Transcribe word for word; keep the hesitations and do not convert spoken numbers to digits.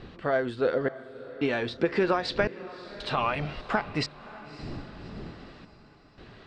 pros that are in videos because I spend time practicing.